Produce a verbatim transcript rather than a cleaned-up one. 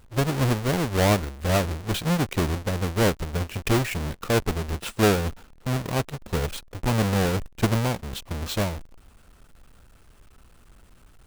that it was a well-watered valley was indicated by the wealth of vegetation that carpeted its floor from the rocky cliffs upon the north to the mountains on the south.